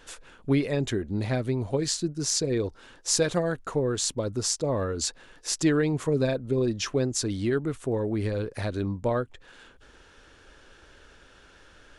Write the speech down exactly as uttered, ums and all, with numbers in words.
We entered, and having hoisted the sail, set our course by the stars, steering for that village whence a year before we had, had embarked